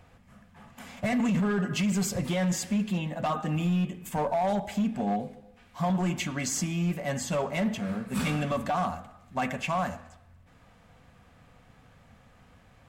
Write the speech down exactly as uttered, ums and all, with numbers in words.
And we heard Jesus again speaking about the need for all people humbly to receive and so enter the kingdom of God like a child.